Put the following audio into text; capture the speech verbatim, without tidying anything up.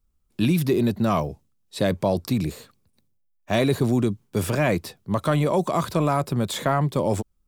Liefde in het nauw, zei Paul Tillich. Heilige woede bevrijdt, maar kan je ook achterlaten met schaamte over